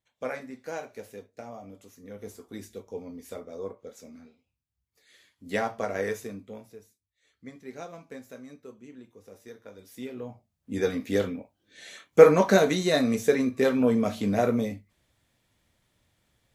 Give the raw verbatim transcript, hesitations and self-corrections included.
para indicar que aceptaba a nuestro Señor Jesucristo como mi Salvador personal. Ya para ese entonces me intrigaban pensamientos bíblicos acerca del cielo y del infierno, pero no cabía en mi ser interno imaginarme